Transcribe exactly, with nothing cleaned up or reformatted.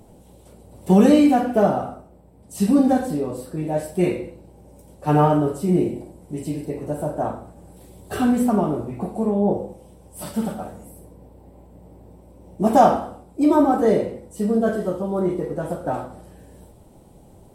奴隷だった自分たちを救い出してカナンの地に導いてくださった神様の御心を悟ったからです。また今まで自分たちと共にいてくださった